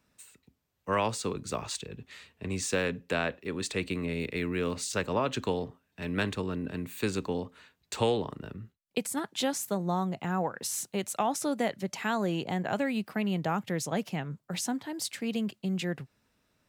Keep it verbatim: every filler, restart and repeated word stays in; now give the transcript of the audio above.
are also exhausted. And he said that it was taking a, a real psychological and mental and, and physical toll on them. It's not just the long hours. It's also that Vitaly and other Ukrainian doctors like him are sometimes treating injured